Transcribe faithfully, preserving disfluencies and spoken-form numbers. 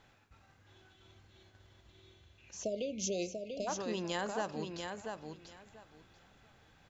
салют джой как меня зовут меня зовут